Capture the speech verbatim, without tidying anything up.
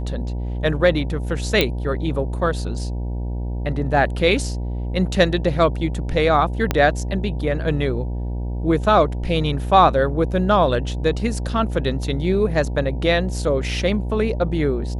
repentant and ready to forsake your evil courses, and in that case, intended to help you to pay off your debts and begin anew, without paining Father with the knowledge that his confidence in you has been again so shamefully abused.